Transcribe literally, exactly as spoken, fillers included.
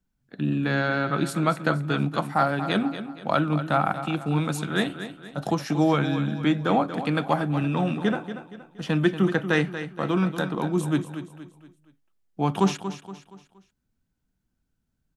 ال- رئيس المكتب المكافحة جاله وقال له انت هتيجي في مهمة سرية، هتخش جوه البيت دوت كأنك واحد منهم كده، عشان بنته اللي كانت تايهة، فهتقول له انت هتبقى جوز بنته وهتخش.